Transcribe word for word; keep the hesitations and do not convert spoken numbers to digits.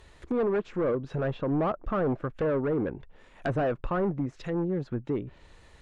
me in rich robes, and I shall not pine for fair raiment, as I have pined these ten years with thee.